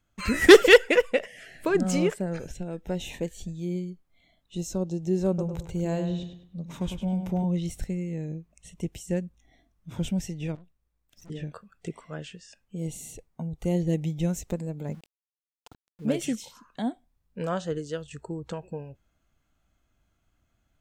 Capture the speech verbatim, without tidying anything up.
Faut non, dire. Ça, ça va pas, je suis fatiguée. Je sors de deux heures d'embouteillage. Donc franchement, franchement, pour enregistrer euh, cet épisode, franchement, c'est dur. C'est dur. T'es courageuse. Yes, embouteillage d'Abidjan, c'est pas de la blague. Bah, Mais c'est... Coup... Hein? Non, j'allais dire, du coup, autant qu'on...